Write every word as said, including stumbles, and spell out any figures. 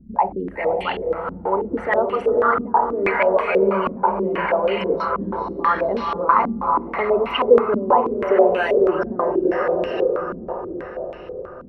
I think there was like forty percent off or something like that, and they were only thirty dollars, which bargain, right? And they just had these little like silver details.